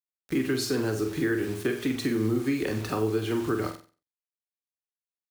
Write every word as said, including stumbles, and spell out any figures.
Peterson has appeared in fifty-two movie and television productions.